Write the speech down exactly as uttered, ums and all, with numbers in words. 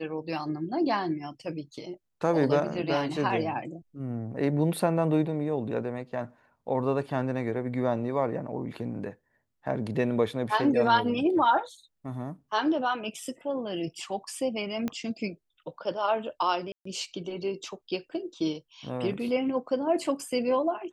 sebepler oluyor anlamına gelmiyor tabii ki. Tabii ben Olabilir yani bence her de. yerde. Hmm. E, bunu senden duyduğum iyi oldu ya, demek yani orada da kendine göre bir güvenliği var yani o ülkenin de. Her gidenin başına bir şey Hem gelmiyor demek güvenliği ki. var Hı hı. hem de ben Meksikalıları çok severim. Çünkü o kadar aile ilişkileri çok yakın ki Evet. birbirlerini o kadar çok seviyorlar